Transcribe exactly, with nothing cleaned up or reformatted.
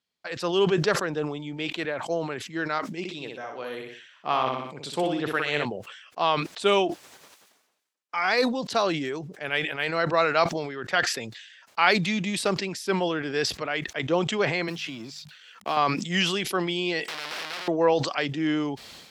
It's a little bit different than when you make it at home, and if you're not making it that way, um, it's a totally different animal. Um, so I will tell you, and I and I know I brought it up when we were texting, I do do something similar to this, but I, I don't do a ham and cheese. Um, usually for me, in worlds, I do